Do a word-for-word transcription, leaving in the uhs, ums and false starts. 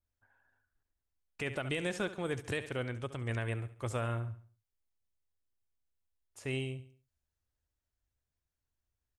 Que también eso es como del tres, pero en el dos también habían cosas. Sí.